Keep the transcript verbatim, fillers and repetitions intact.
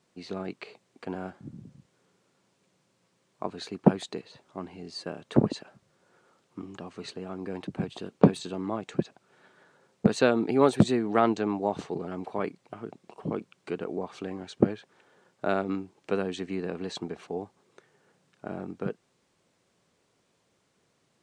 he's like gonna obviously post it on his uh, Twitter, and obviously I'm going to post it, post it on my Twitter. But um, he wants me to do random waffle, and I'm quite quite good at waffling, I suppose. Um, for those of you that have listened before, um, but